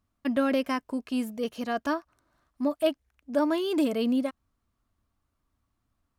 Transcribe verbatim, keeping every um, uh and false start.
डढेका cookies देखेर त म एकदमै धेरै निरा